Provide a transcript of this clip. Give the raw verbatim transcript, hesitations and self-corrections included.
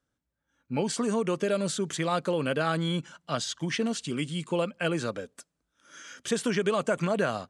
Mousleyho do Tyrannussu přilákalo nadání a zkušenosti lidí kolem Elizabeth. Přestože byla tak mladá,